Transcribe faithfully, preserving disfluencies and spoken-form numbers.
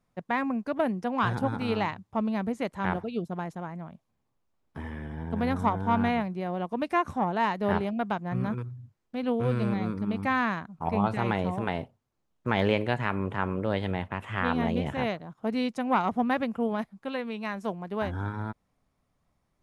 แต่แป้งมันก็เป็นจังหวะอ่าโชคดีอ่าอ่าแหละพอมีงานพิเศษคทำเราก็อยู่รับสบายๆหน่อยอ่ก็ไม่าต้องขอพ่อแม่อย่างเดียวเราก็ไม่กล้าขอแหละโดครับนเลี้ยงมาแบบนั้นนะอืมอืมไม่รู้อืมยังไงอืมอืมคือไม่กล้าอ๋อเกรงใจสมัยเขาสมัยสมัยเรียนก็ทำทำด้วยใช่ไหมพาร์ทไทมีม์อะไรงานพิเศเงี้ยครับษอ่ะพอดีจังหวะว่าพ่อแม่เป็นครูไงก็เลยมีงานส่งมาด้วยอ่า